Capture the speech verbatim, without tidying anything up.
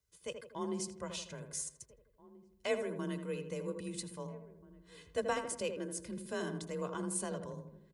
thick, honest brushstrokes. Everyone agreed they were beautiful. The bank statements confirmed they were unsellable,